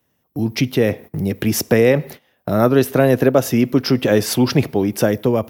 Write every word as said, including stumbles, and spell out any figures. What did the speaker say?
určite neprispeje. A na druhej strane treba si vypočuť aj slušných policajtov a